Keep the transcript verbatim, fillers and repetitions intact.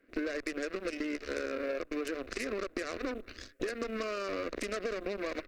اللاعبين هذوما اللي بوجههم خير وربي يعاونهم، لانهم في نظرهم هما